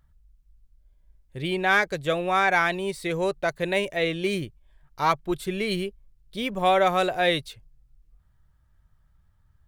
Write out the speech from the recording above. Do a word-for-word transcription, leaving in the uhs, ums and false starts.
रीनाक जौआँ रानी सेहो तखनहि अयलीह आ पुछलीह की भऽ रहल अछि?